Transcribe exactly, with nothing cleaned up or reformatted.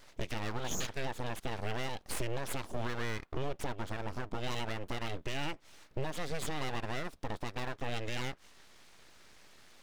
y que en algunos partidos en los que Robert, si no se jugaba mucho, pues a lo mejor podía levantar el pie. No sé si eso era verdad, pero está claro que hoy en día